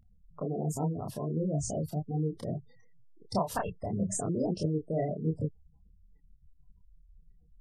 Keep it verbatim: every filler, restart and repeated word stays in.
kommer ens andra få med sig för att man inte tar fighten liksom. Det är egentligen lite, lite